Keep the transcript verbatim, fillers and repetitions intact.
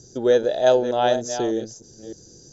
with L nine soon.